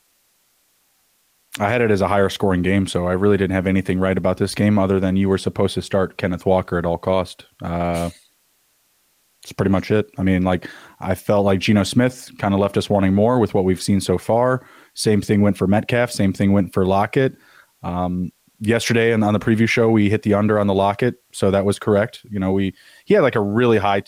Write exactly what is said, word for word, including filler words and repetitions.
I had it as a higher scoring game, so I really didn't have anything right about this game other than you were supposed to start Kenneth Walker at all cost. Uh, that's pretty much it. I mean, like, I felt like Geno Smith kind of left us wanting more with what we've seen so far. Same thing went for Metcalf. Same thing went for Lockett. Um, yesterday and on the preview show, we hit the under on the Lockett, so that was correct. You know, we he had like a really high